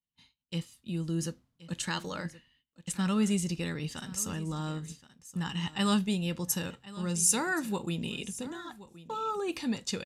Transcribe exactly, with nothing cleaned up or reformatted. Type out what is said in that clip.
if you lose a, a traveler, it's not always easy to get a refund. So I love not, ha- I love being able to reserve what we need, but not fully commit to